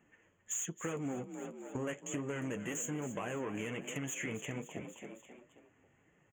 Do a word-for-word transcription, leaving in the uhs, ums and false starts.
Supramolecular medicinal, bioorganic chemistry, and chemical